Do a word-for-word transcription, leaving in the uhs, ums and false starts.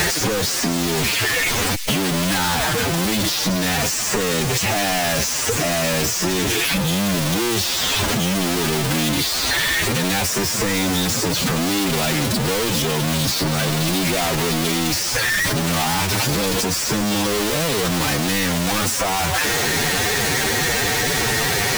especially if you're not reaching that said task as if you wish you would have reached. And that's the same instance for me, like Rojo mentioned, like when he got released, you know, I felt a similar way. I'm like, man, once I